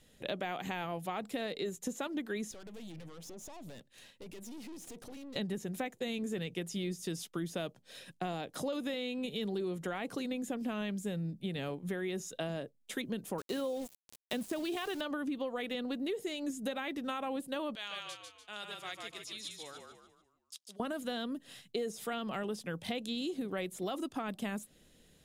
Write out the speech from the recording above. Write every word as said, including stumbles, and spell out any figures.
about how vodka is to some degree sort of a universal solvent. It gets used to clean and disinfect things, and it gets used to spruce up uh, clothing in lieu of dry cleaning sometimes, and, you know, various uh, treatment for ills. And so we had a number of people write in with new things that I did not always know about uh, that vodka gets used for. One of them is from our listener Peggy, who writes, "Love the podcast.